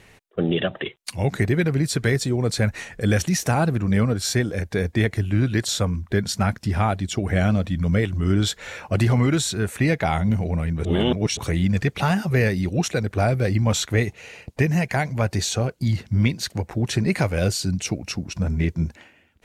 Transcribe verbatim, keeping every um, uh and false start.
på netop det. Okay, det vender vi lige tilbage til, Jonathan. Lad os lige starte, vil du nævner det selv, at det her kan lyde lidt som den snak, de har, de to herrer, når de normalt mødes. Og de har mødtes flere gange under invasionen af Ukraine. Det plejer at være i Rusland, det plejer at være i Moskva. Den her gang var det så i Minsk, hvor Putin ikke har været siden to tusind nitten.